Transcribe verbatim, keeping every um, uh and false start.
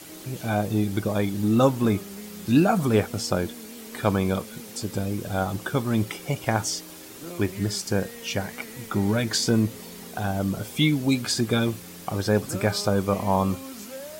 Uh, we've got a lovely, lovely episode coming up today. Uh, I'm covering Kick-Ass with Mister Jack Gregson. Um, a few weeks ago, I was able to guest over on